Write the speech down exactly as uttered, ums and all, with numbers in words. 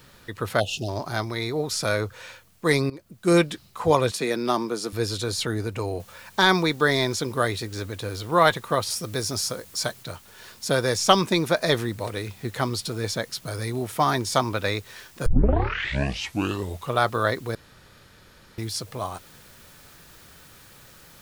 professional, and we also bring good quality and numbers of visitors through the door. And we bring in some great exhibitors right across the business se- sector. So there's something for everybody who comes to this expo. They will find somebody that will collaborate with new supplier.